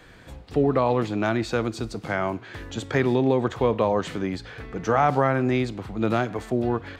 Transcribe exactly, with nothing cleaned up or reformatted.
four dollars and ninety-seven cents a pound. Just paid a little over twelve dollars for these. But dry brining these before, the night before,